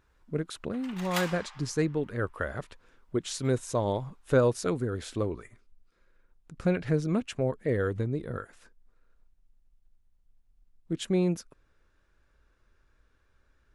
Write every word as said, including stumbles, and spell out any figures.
would explain why that disabled aircraft, which Smith saw, fell so very slowly. The planet has much more air than the Earth, which means